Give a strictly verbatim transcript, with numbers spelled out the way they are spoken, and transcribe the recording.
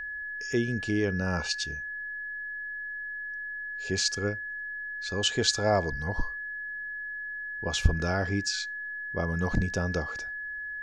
één keer naast je. Gisteren, zelfs gisteravond nog, was vandaag iets waar we nog niet aan dachten.